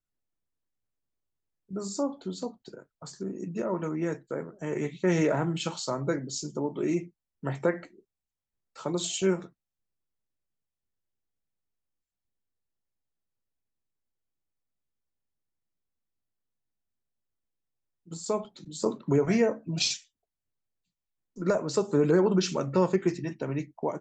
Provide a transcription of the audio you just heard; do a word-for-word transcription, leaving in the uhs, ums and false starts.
بالظبط بالظبط. اصل دي اولويات، فاهم؟ هي هي هي اهم شخص عندك، بس انت برضه ايه، محتاج تخلص الشغل. بالظبط بالظبط. وهي مش، لا بالظبط، اللي هي برضه مش مقدره فكره ان انت مليك وقت